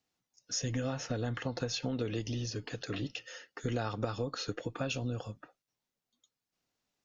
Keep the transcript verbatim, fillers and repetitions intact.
C'est grâce à l'implantation de l'Église catholique que l'art baroque se propage en Europe.